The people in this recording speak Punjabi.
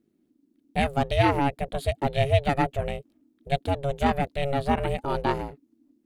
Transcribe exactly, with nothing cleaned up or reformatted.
ਇਹ ਵਧੀਆ ਹੈ ਕਿ ਤੁਸੀਂ ਅਜਿਹੀ ਜਗ੍ਹਾ ਚੁਣੀ ਜਿੱਥੇ ਦੂਜਾ ਵਿਅਕਤੀ ਨਜ਼ਰ ਨਹੀਂ ਆਉਂਦਾ ਹੈ।